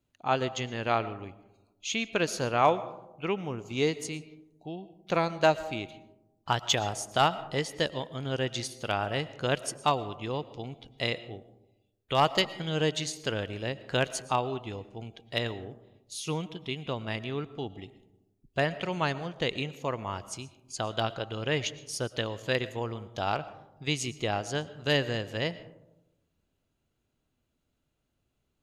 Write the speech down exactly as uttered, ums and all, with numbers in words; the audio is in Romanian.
ale generalului și îi presărau drumul vieții cu trandafiri. Aceasta este o înregistrare cărți audio punct e u. Toate înregistrările cărți audio punct e u sunt din domeniul public. Pentru mai multe informații sau dacă dorești să te oferi voluntar, vizitează w w w punct